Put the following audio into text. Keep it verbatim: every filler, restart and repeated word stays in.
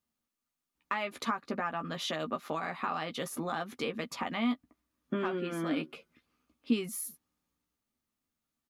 I've talked about on the show before how I just love David Tennant. Mm. How he's like, he's